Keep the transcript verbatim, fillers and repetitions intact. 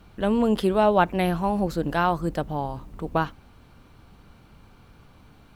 แล้วมึงคิดว่าวัดในห้องหกศูนย์เก้าคือจะพอถูกปะ